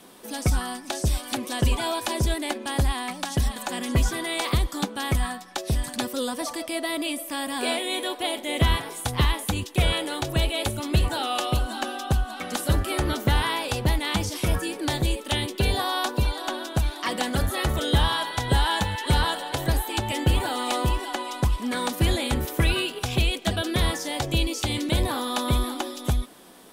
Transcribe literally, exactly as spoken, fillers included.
Flashagens, fint la vida وخجونك بلاش متقارنيش انايا incomparable تقنا في que كيباني السراب Querido perderás, así que no juegues conmigo Tu son que no vai, بنعيش حياتي دماغي tranquilo I got no time for love, love, love فراسي كنديرو Now I'm feeling free, حيت دابا ما شادينيش لي منهم